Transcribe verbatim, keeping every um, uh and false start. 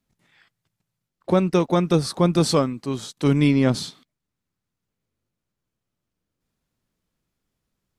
¿Cuánto, cuántos, cuántos son tus, tus niños?